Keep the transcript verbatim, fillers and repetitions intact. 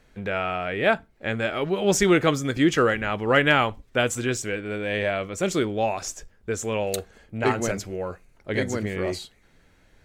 And uh, yeah, and that, we'll see what it comes in the future right now. But right now, that's the gist of it. That they have essentially lost this little nonsense war against the community. For us.